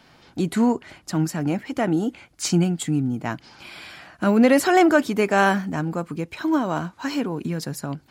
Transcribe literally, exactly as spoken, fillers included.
이 두 정상의 회담이 진행 중입니다. 오늘은 설렘과 기대가 남과 북의 평화와 화해로 이어져서